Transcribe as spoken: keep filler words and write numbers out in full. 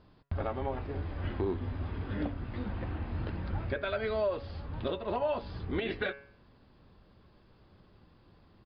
Grabemos así. Uh. ¿Qué tal, amigos? Nosotros somos mister